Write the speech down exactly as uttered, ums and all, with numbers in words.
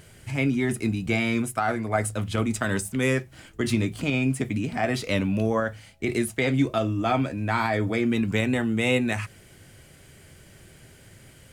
ten years in the game, styling the likes of Jodie Turner-Smith, Regina King, Tiffany Haddish, and more. It is FAMU alumni Wayman Vanderman.